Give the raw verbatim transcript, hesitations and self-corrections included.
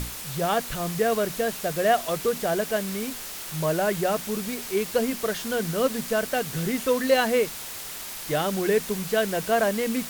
या थांब्यावरच्या सगळ्या ऑटो चालकांनी मला यापूर्वी एकही प्रश्न न विचारता घरी सोडले आहे. त्यामुळे तुमच्या नकाराने मी